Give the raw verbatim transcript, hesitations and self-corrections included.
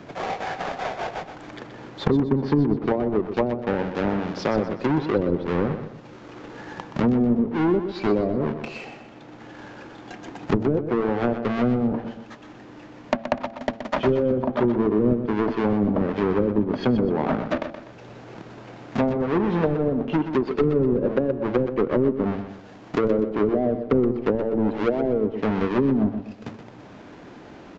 So you can see the plywood platform down inside the fuselage there. And it looks like the vector will have to mount just to the left of this line right here. That'll be the center line. Now the reason I want to keep this area above the vector open was to allow space for all these wires from the room